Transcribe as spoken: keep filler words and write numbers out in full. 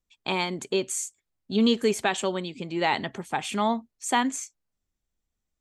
And it's uniquely special when you can do that in a professional sense.